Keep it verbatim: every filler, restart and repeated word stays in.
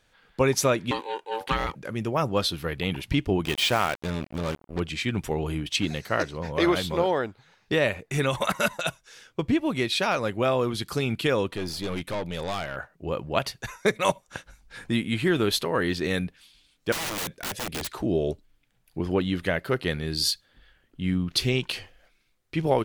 But it's like, you, I mean, the Wild West was very dangerous. People would get shot, and they're like, what'd you shoot him for? Well, he was cheating at cards. Well, he was right, snoring. Yeah, you know. But people get shot, like, well, it was a clean kill because, you know, he called me a liar. What? What? You know, you, you hear those stories, and the other thing that I think is cool with what you've got cooking is you take, people always